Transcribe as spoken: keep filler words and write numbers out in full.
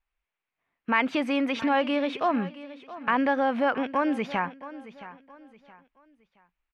Manche sehen sich neugierig um, andere wirken unsicher.